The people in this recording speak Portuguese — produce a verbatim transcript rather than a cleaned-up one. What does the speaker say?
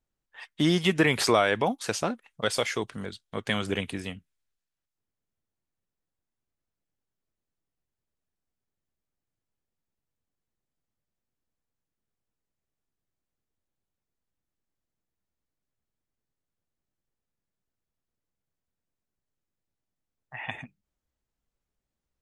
E de drinks lá, é bom? Você sabe? Ou é só chopp mesmo? Ou tem uns drinkzinhos?